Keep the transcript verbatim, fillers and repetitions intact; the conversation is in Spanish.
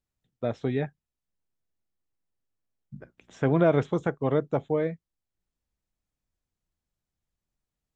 La suya. Según la respuesta correcta fue